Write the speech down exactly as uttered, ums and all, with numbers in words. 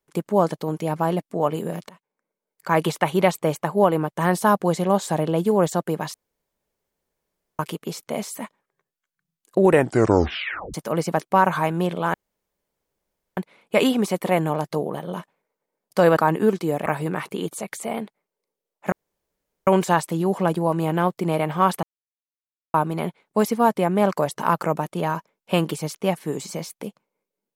puolta tuntia vaille puoliyötä. Kaikista hidasteista huolimatta hän saapuisi lossarille juuri sopivasti pakipisteessä. Uuden terassit olisivat parhaimmillaan ja ihmiset rennolla tuulella. Toivokaan yltiöra hymähti itsekseen. Runsaasti juhlajuomia nauttineiden haastaaminen voisi vaatia melkoista akrobatiaa henkisesti ja fyysisesti.